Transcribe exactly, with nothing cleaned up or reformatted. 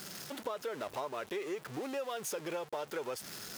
નોંધપાત્ર નફા માટે એક મૂલ્યવાન સંગ્રહપાત્ર વસ્તુ